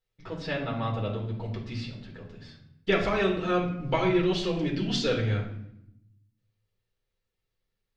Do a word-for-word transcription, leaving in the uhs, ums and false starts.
Het kan zijn naarmate dat ook de competitie ontwikkeld is. Ja, Fabian, uh, bouw je je roster op met doelstellingen?